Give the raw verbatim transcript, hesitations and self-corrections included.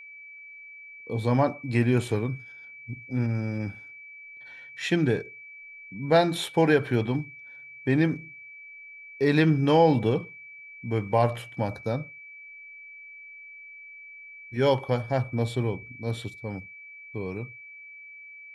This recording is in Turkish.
O zaman geliyor sorun. Hmm, Şimdi ben spor yapıyordum. Benim elim ne oldu? Böyle bar tutmaktan. Yok ha, ha nasıl oldu? Nasıl tamam. Doğru.